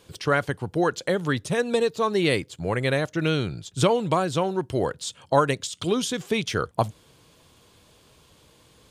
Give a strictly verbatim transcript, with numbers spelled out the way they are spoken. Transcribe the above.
With traffic reports every ten minutes on the eights, morning and afternoons. Zone by zone reports are an exclusive feature of